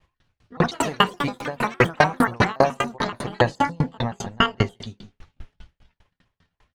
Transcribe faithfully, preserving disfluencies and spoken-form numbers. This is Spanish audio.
Muchas artistas están coladas en las clasificaciones internacionales de esquí.